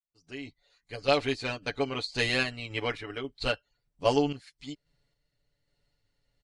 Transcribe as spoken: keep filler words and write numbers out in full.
Звезды, казавшейся на таком расстоянии не больше блюдца, валун в пи...